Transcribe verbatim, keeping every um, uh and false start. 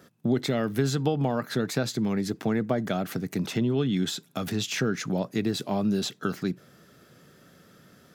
which are visible marks or testimonies appointed by God for the continual use of his church while it is on this earthly